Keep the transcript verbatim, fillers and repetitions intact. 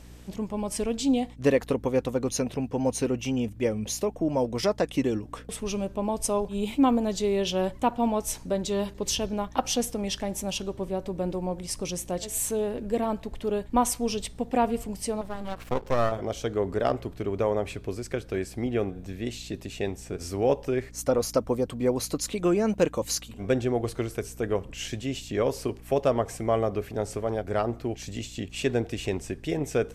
Centrum Pomocy Rodzinie. Dyrektor Powiatowego Centrum Pomocy Rodzinie w Białymstoku Małgorzata Kiryluk. Służymy pomocą i mamy nadzieję, że ta pomoc będzie potrzebna, a przez to mieszkańcy naszego powiatu będą mogli skorzystać z grantu, który ma służyć poprawie funkcjonowania. Kwota naszego grantu, który udało nam się pozyskać, to jest milion dwieście tysięcy złotych. Starosta powiatu białostockiego Jan Perkowski. Będzie mogło skorzystać z tego trzydzieści osób. Kwota maksymalna dofinansowania grantu trzydzieści siedem tysięcy pięćset.